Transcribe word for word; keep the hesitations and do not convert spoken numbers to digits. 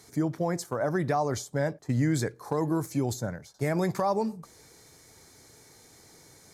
fuel points for every dollar spent to use at Kroger Fuel Centers. Gambling problem?